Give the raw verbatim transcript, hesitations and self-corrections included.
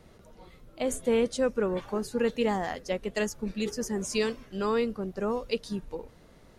Este hecho provocó su retirada ya que tras cumplir su sanción no encontró equipo.